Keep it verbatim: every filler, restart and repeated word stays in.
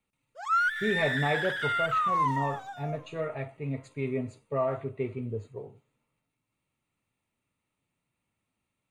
He had neither professional nor amateur acting experience prior to taking this role.